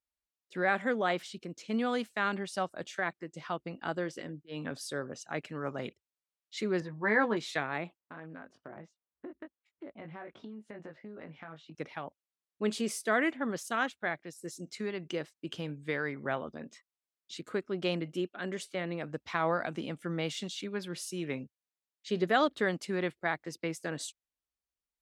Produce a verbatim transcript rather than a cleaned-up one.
Throughout her life, she continually found herself attracted to helping others and being of service. I can relate. She was rarely shy, I'm not surprised, and had a keen sense of who and how she could help. When she started her massage practice, this intuitive gift became very relevant. She quickly gained a deep understanding of the power of the information she was receiving. She developed her intuitive practice based on a